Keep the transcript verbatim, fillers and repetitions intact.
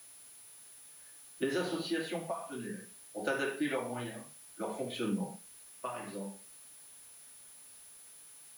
Les associations partenaires ont adapté leurs moyens, leur fonctionnement. Par exemple,